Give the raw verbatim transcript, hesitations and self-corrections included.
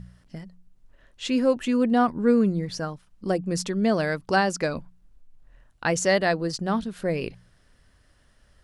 said. She hoped you would not ruin yourself, like Mister Miller of Glasgow. I said I was not afraid.